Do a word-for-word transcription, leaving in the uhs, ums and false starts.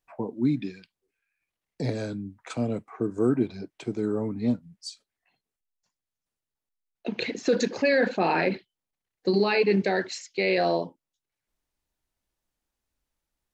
what we did and kind of perverted it to their own ends. Okay, so to clarify, the light and dark scale